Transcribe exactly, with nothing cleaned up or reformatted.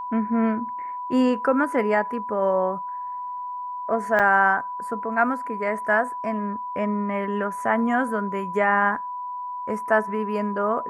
Ujú. ¿Y cómo sería tipo, o sea, supongamos que ya estás en, en el- los años donde ya estás viviendo